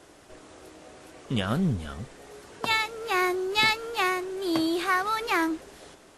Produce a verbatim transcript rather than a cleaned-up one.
娘娘。娘娘娘娘，你好娘。